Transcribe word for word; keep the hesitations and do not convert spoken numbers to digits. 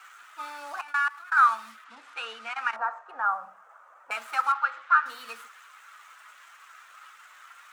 Com o Renato, não. Não sei, né? Mas acho que não. Deve ser alguma coisa de família.